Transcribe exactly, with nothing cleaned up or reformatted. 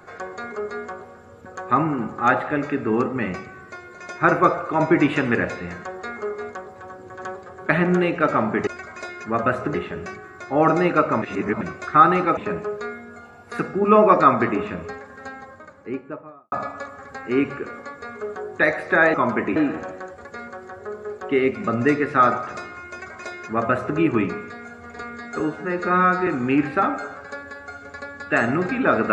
हम आजकल के दौर में हर वक्त कंपटीशन में रहते हैं। पहनने का कंपटीशन, वाबस्तगीशन, ओढ़ने का कंपटीशन, खाने का कंपटीशन, स्कूलों का कंपटीशन। एक दफा एक टेक्सटाइल कंपटीशन के एक बंदे के साथ वाबस्तगी हुई तो उसने कहा कि मीर साहब तैनू की लगता